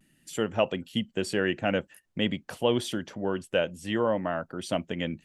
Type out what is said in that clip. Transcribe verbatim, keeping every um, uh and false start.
sort of helping keep this area kind of maybe closer towards that zero mark or something. And